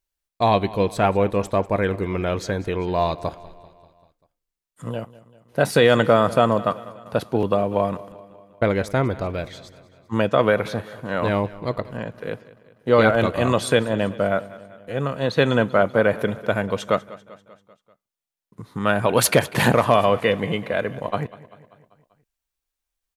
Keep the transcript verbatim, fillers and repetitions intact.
aavikolta sä voit ostaa parilla sentin laata. Joo. Tässä ei ainakaan sanota, tässä puhutaan vaan pelkästään metaversesta. Metaverse, joo. Joo, okei. Okay. Et, et. Joo, ja en, en ole sen enempää, en ole sen enempää perehtynyt tähän, koska mä en haluaisi käyttää rahaa oikein mihinkään, niin mua